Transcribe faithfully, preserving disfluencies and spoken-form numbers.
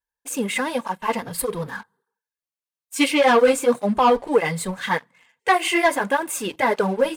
微信商业化发展的速度呢？其实呀，微信红包固然凶悍，但是要想当起带动微